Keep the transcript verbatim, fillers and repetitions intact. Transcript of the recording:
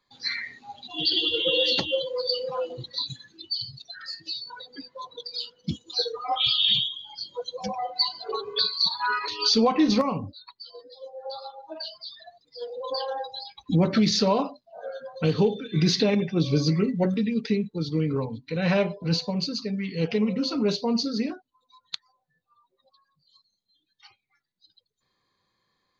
So what is wrong? What we saw, I hope this time it was visible. What did you think was going wrong? Can I have responses? Can we uh, can we do some responses here?